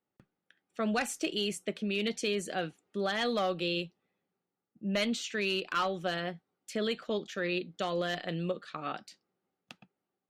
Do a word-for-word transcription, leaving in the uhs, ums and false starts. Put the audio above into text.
From west to east, the communities of Blair Logie, Menstrie, Alva, Tillicoultry, Dollar, and Muckhart.